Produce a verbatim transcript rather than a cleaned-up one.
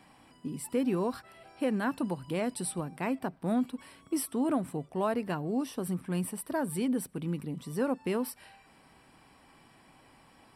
E exterior, Renato Borghetti e sua gaita ponto misturam o folclore gaúcho às influências trazidas por imigrantes europeus